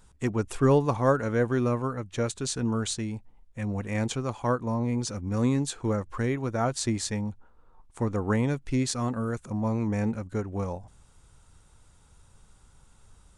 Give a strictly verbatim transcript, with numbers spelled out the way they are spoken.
It would thrill the heart of every lover of justice and mercy, and would answer the heart longings of millions who have prayed without ceasing for the reign of peace on earth among men of good will.